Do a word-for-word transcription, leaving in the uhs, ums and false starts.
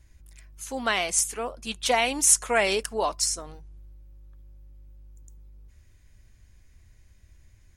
Fu maestro di James Craig Watson.